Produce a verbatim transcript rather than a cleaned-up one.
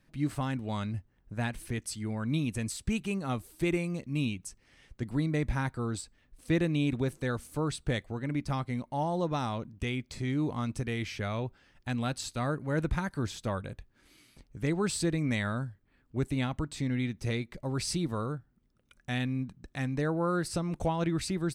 you find one that fits your needs. And speaking of fitting needs, the Green Bay Packers fit a need with their first pick. We're going to be talking all about day two on today's show, and let's start where the Packers started. They were sitting there with the opportunity to take a receiver, and and there were some quality receivers